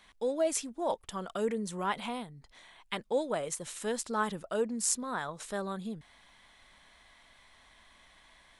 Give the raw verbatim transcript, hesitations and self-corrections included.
Always he walked on Odin's right hand, and always the first light of Odin's smile fell on him.